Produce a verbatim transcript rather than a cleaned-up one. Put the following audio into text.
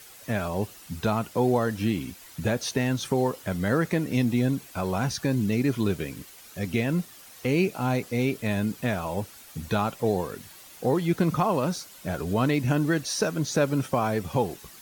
L dot org. That stands for American Indian Alaska Native Living. Again, A I A N L dot org. Or you can call us at one eight hundred seven seven five HOPE.